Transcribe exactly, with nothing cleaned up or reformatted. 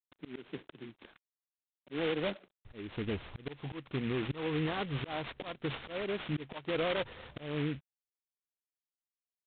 trinta. Verdade? É isso aqui. Eu dou por que nos não alinhados às quartas-feiras e a qualquer hora em